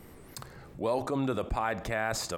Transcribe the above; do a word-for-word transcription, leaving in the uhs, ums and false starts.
Welcome to the podcast